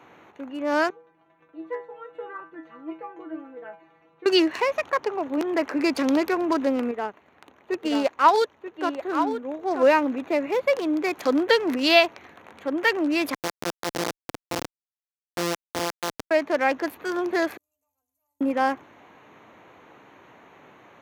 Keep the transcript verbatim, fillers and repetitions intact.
저기는 이차 소방초등학교 장례경보등입니다. 저기 회색 같은 거 보이는데 그게 장례경보등입니다. 저기 아웃 저기 같은 아웃 로고 모양 밑에 회색인데 전등 위에 전등 위에 자... 라이크 쓰는 상태였습니다.